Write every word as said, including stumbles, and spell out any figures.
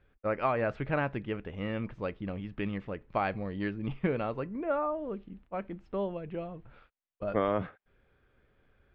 They're like, oh yeah, so we kind of have to give it to him because like you know he's been here for like five more years than you. And I was like, no, like he fucking stole my job. But uh,